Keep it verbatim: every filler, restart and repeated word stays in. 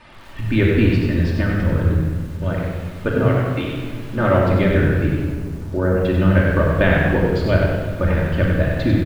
Be a beast in his countenance, like, but not a thief, not altogether a thief, or else did not have brought back what was left, but have kept that too.